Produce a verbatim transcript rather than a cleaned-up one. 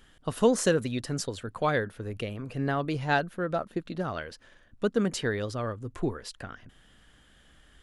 A full set of the utensils required for the game can now be had for about fifty dollars, but the materials are of the poorest kind.